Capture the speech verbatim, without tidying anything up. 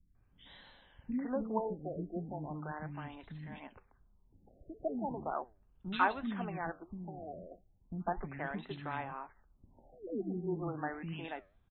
to make way for a different and gratifying experience. Some time ago, I was coming out of the pool, let the parents to dry off. This is usually my routine. I